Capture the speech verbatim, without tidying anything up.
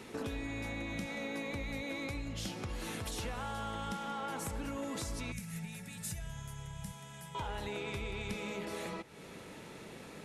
Крыш в час грусти и печали.